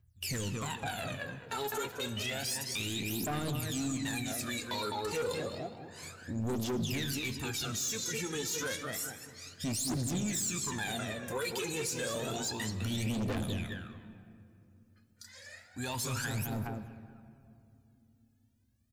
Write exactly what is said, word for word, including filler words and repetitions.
Kill Batman. Alfred ingests a five U ninety-three R pill, which gives a person superhuman strength. He subdues Superman, breaking his nose and beating him down. We also have